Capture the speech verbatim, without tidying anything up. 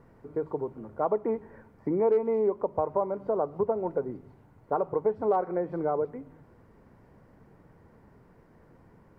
చేసుకోబోతున్నారు. కాబట్టి సింగరేణి యొక్క పర్ఫార్మెన్స్ చాలా అద్భుతంగా ఉంటుంది, చాలా ప్రొఫెషనల్ ఆర్గనైజేషన్ కాబట్టి